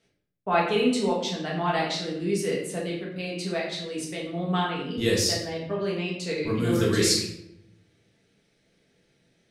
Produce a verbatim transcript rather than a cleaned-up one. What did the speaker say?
by getting to auction, they might actually lose it. So they're prepared to actually spend more money yes. than they probably need to. Remove the risk. To